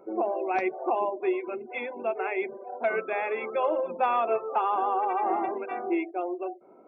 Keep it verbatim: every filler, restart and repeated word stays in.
All right, calls even in the night. Her daddy goes out of town. He comes up